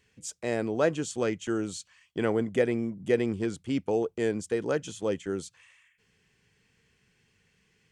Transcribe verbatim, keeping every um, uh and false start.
and legislatures, you know, and getting getting his people in state legislatures.